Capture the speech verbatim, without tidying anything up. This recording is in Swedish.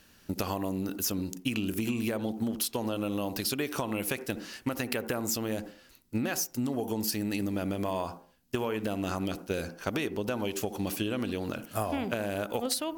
inte har någon liksom, illvilja mot motståndaren eller någonting. Så det är Conor-effekten. Men jag tänker att den som är mest någonsin inom M M A, det var ju den när han mötte Khabib, och den var ju två komma fyra miljoner. Ja. Mm. Eh, och, och så